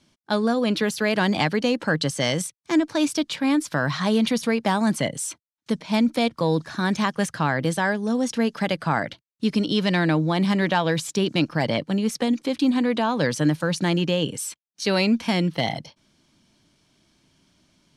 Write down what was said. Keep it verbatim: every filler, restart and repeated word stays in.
a low interest rate on everyday purchases, and a place to transfer high interest rate balances. The PenFed Gold contactless card is our lowest rate credit card. You can even earn a one hundred dollars statement credit when you spend fifteen hundred dollars in the first ninety days. Join PenFed.